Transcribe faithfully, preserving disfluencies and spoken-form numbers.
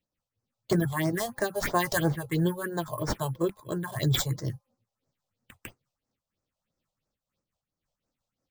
In Rheine gab es weitere Verbindungen nach Osnabrück und nach Enschede.